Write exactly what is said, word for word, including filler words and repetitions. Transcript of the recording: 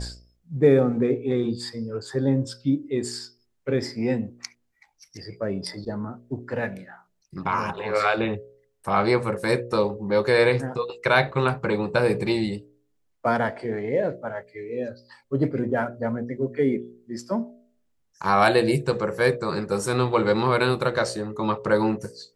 de donde el señor Zelensky es presidente. Ese país se llama Ucrania. Vale, Entonces, vale. Fabio, perfecto. Veo que eres todo un crack con las preguntas de trivia. para que veas, para que veas. Oye, pero ya, ya me tengo que ir, ¿listo? Ah, vale, listo, perfecto. Entonces nos volvemos a ver en otra ocasión con más preguntas.